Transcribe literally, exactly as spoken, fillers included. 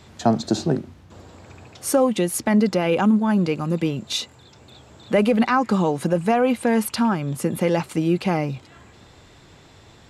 chance to sleep. Soldiers spend a day unwinding on the beach. They're given alcohol for the very first time since they left the U K.